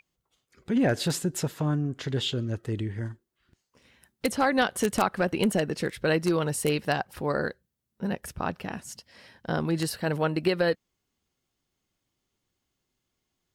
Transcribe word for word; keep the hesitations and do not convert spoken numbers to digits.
but yeah, it's just, it's a fun tradition that they do here. It's hard not to talk about the inside of the church, but I do want to save that for the next podcast. Um, we just kind of wanted to give a